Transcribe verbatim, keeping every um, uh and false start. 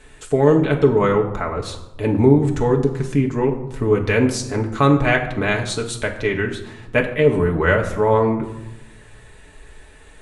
formed at the royal palace and moved toward the cathedral through a dense and compact mass of spectators that everywhere thronged